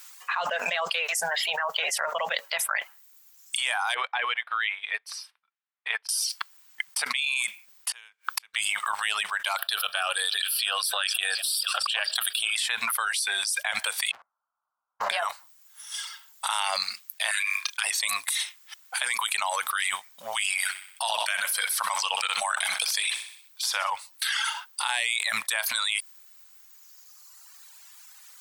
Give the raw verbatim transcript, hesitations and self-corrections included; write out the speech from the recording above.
how the male gaze and the female gaze are a little bit different. Yeah, I, w- I would agree. It's, it's to me, to, to be really reductive about it, it feels like it's objectification versus empathy. Yeah. You know? Um, and I think, I think we can all agree we all benefit from a little bit more empathy. So I am definitely